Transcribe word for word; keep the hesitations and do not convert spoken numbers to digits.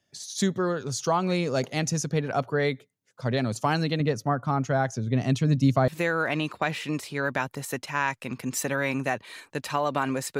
super strongly like anticipated upgrade. Cardano is finally going to get smart contracts. It's going to enter the DeFi. If there are any questions here about this attack and considering that the Taliban was supposed